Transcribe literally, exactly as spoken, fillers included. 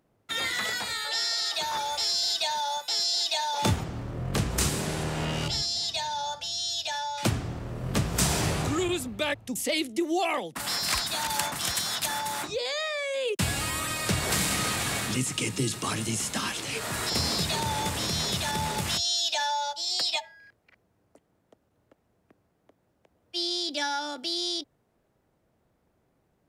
Cruise back to save the world! Yay! Let's get this party started. Beedo, beedo.